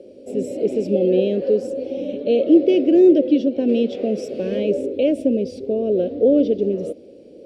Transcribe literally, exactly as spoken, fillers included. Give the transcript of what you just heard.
esses, esses momentos, é, integrando aqui juntamente com os pais. Essa é uma escola hoje administrada